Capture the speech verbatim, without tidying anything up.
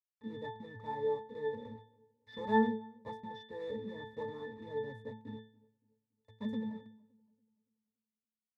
évek munkája során, azt most ilyen formán élvezze ki. Hát igen.